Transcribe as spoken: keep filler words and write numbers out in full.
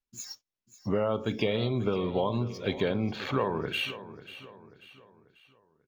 where the game will once again flourish.